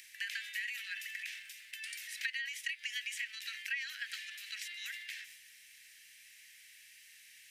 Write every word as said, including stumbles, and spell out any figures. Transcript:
datang dari luar negeri. Sepeda listrik dengan desain motor trail ataupun motor sport